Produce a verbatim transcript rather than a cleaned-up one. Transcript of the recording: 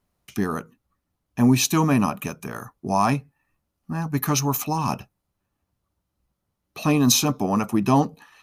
Spirit. And we still may not get there. Why? Well, because we're flawed. Plain and simple. And if we don't